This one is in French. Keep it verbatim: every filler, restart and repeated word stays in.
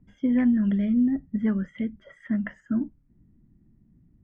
Suzanne Lenglen, zéro sept, cinq cents.